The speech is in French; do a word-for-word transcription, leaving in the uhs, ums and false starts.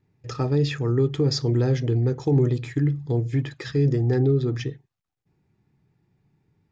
Elle travaille sur l'auto-assemblage de macromolécules en vue de créer des nano-objets.